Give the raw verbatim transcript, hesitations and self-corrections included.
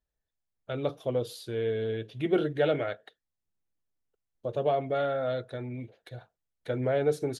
قال لك خلاص آه، تجيب الرجاله معاك. فطبعا بقى كان ك- كان معايا ناس من